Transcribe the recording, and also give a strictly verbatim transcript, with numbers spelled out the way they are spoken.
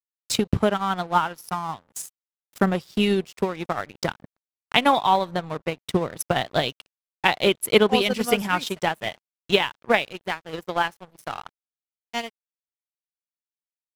to put on a lot of songs from a huge tour you've already done? I know all of them were big tours, but like it's it'll be also interesting how recent. She does it. Yeah, right, exactly. It was the last one we saw. And it,